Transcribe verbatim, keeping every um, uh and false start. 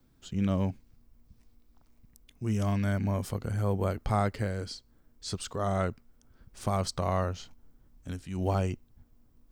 So, you know, we on that motherfucker Hell Black Podcast. Subscribe, five stars. And if you white,